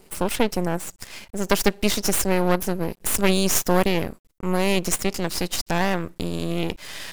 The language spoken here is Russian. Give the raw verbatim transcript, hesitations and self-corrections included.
слушаете нас, за то, что пишете свои отзывы, свои истории. Мы действительно все читаем, и